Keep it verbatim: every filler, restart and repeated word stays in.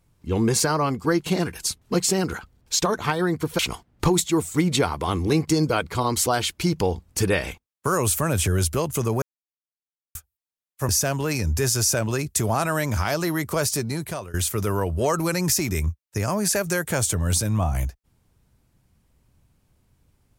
you'll miss out on great candidates like Sandra. Start hiring professionals. Post your free job on linkedin dot com slash people today. Burrow's furniture is built for the way. From assembly and disassembly to honoring highly requested new colors for their award-winning seating, they always have their customers in mind.